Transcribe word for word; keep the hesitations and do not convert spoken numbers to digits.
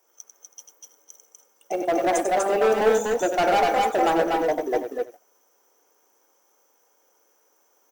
En contraste con el humus, los carbonatos toman el completo.